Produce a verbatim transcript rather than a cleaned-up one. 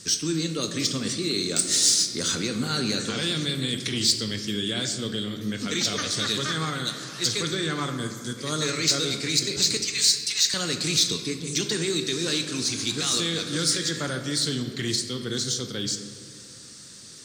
Estuve viendo a Cristo Mejide y a, y a Javier Nal y a todos. Ahora llámeme Cristo Mejide, ya es lo que me faltaba. O sea, después de llamarme, es después que, de, llamarme de todas las Cristo y Cristo, es que tienes, tienes cara de Cristo. Yo te veo y te veo ahí crucificado. Yo sé, yo sé que para ti soy un Cristo, pero eso es otra historia.